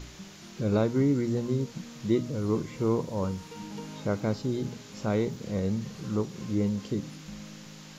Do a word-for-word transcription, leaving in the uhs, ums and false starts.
The library recently did a roadshow on Sarkasi Said and Look Yan Kit.